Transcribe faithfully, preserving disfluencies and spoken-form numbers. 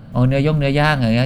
เอาเนื้อย่างเนื้อย่างอย่างเงี้ย